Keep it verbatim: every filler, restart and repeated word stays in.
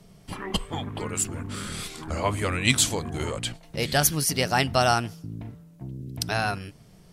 Oh, Gottes Willen. Da habe ich ja noch nichts von gehört. Ey, das musst du dir reinballern. Ähm,